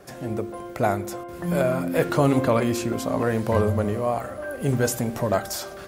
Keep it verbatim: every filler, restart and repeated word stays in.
in the plant. Uh, economical issues are very important when you are investing products.